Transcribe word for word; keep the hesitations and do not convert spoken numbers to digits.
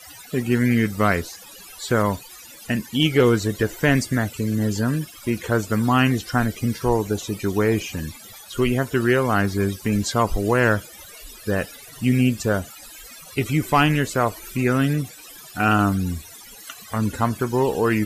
They're giving you advice. So, an ego is a defense mechanism because the mind is trying to control the situation. So what you have to realize is, being self-aware, that you need to, if you find yourself feeling um, uncomfortable, or you